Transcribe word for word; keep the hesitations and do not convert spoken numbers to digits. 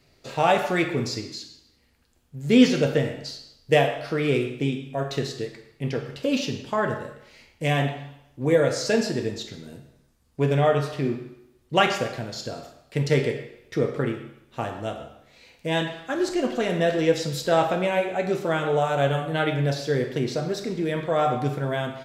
High frequencies. These are the things that create the artistic interpretation part of it. And where a sensitive instrument with an artist who likes that kind of stuff can take it to a pretty high level. And I'm just going to play a medley of some stuff. I mean, I, I goof around a lot. I don't, not even necessarily a piece. So I'm just going to do improv and goofing around.